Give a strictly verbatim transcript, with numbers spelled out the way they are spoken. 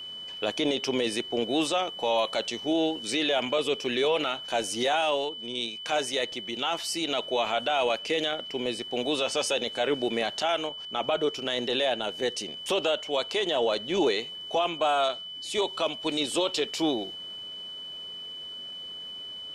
lakini tumezipunguza kwa wakati huu. Zile ambazo tuliona kazi yao ni kazi ya kibinafsi na kuwahadaa wa Kenya, tumezipunguza sasa ni karibu mia tano, na bado tunaendelea na vetting so that wa Kenya wajue kwamba sio kampuni zote tu